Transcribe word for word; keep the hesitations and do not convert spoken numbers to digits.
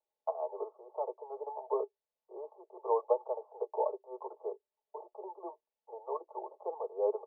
Annual fees അടയ്ക്കുന്നതിന് മുമ്പ് A C T broadband കണക്ഷന്റെ ക്വാളിറ്റിയെ കുറിച്ച് ഒരിക്കലെങ്കിലും നിന്നോട് ചോദിച്ചാൽ മതിയായിരുന്നു.